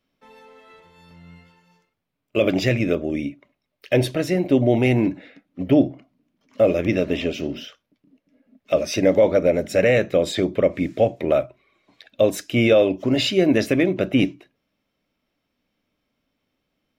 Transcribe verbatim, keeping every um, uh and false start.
L'Evangeli d'avui ens presenta un moment dur en la vida de Jesús. A la sinagoga de Natzaret, al seu propi poble, els qui el coneixien des de ben petit,